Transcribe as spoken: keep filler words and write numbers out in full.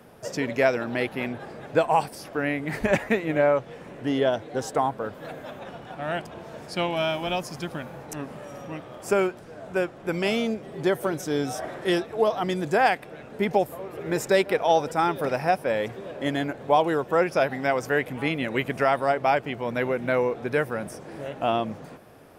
Two together and making the Offspring, you know, the uh, the Stomper. All right. So uh, what else is different? Or what? So the the main difference is, is well, I mean, the deck, people mistake it all the time for the Hefe, and then while we were prototyping, that was very convenient. We could drive right by people and they wouldn't know the difference. Right. Um,